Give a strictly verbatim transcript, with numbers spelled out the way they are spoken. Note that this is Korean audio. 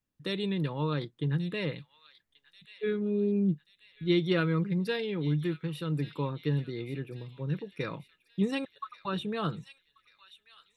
때리는 영화가 있긴 한데 지금 얘기하면 굉장히 올드 패션드일 것 같긴 한데 얘기를 좀 한번 해 볼게요. 인생 영화라고 하시면